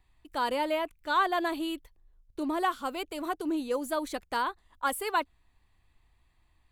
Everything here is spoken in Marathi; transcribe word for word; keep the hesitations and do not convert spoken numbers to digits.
कार्यालयात का आला नाहीत? तुम्हाला हवे तेव्हा तुम्ही येऊ जाऊ शकता असे वाट